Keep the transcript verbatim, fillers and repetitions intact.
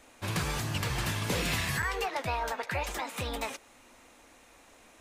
Under the veil of a Christmas scene is